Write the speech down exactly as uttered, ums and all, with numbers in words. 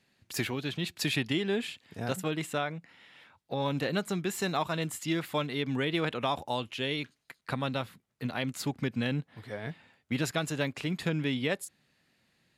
psychotisch, nicht psychedelisch, ja. das wollte ich sagen. Und erinnert so ein bisschen auch an den Stil von eben Radiohead oder auch Alt J, kann man da in einem Zug mit nennen. Okay. Wie das Ganze dann klingt, hören wir jetzt.